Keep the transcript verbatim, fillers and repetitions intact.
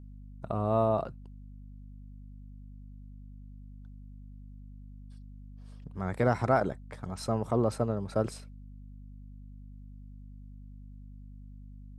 اه، ما انا كده هحرق لك، انا اصلا مخلص انا المسلسل.